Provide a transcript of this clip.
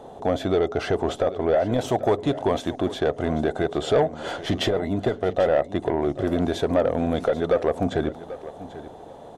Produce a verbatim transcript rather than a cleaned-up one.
consideră că șeful statului a nesocotit Constituția prin decretul său și cer interpretarea articolului privind desemnarea unui candidat la funcție de